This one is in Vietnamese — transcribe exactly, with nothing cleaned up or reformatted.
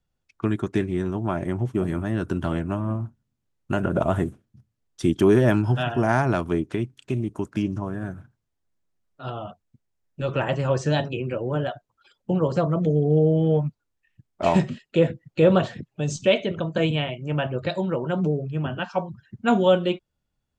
Có nicotine thì lúc mà em hút vô thì em thấy là tinh thần em nó nó đỡ đỡ thì chỉ chủ yếu em hút thuốc À, lá là vì cái cái nicotine thôi á. ờ. Ngược lại thì hồi xưa anh nghiện rượu á là uống rượu xong nó buồn, Ồ. kiểu kiểu mình mình stress trên công ty nha, nhưng mà được cái uống rượu nó buồn nhưng mà nó không, nó quên đi